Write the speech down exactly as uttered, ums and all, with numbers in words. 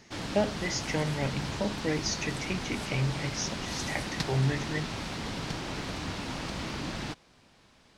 But this genre incorporates strategic gameplay such as tactical movement.